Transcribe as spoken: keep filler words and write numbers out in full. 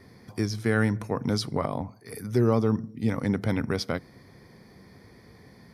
is very important as well. There are other, you know, independent risk factors.